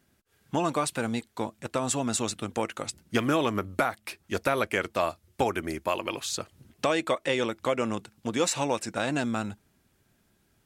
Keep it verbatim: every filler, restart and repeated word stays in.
Me ollaan Kasper ja Mikko, ja tämä on Suomen suosituin podcast. Ja me olemme back, ja tällä kertaa Podme-palvelussa. Taika ei ole kadonnut, mutta jos haluat sitä enemmän,